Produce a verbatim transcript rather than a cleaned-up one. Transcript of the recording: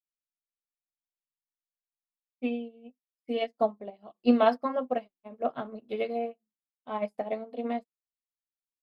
Sí, sí es complejo. Y más cuando, por ejemplo, a mí yo llegué a estar en un trimestre